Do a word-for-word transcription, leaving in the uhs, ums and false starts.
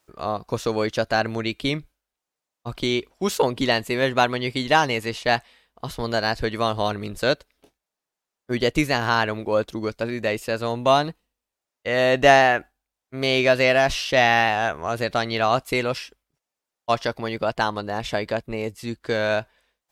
a koszovói csatár Muriqi, aki huszonkilenc éves, bár mondjuk így ránézésre azt mondanád, hogy van harmincöt. Ugye tizenhárom gólt rúgott az idei szezonban, de még azért ez se azért annyira acélos, ha csak mondjuk a támadásaikat nézzük